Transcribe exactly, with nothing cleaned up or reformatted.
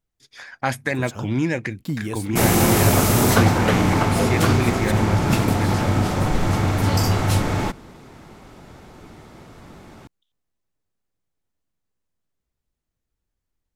Hasta en O la sea, comida que, que y es, comía ahí era horrible y siento que le hiciera nomás de solo pensarlo.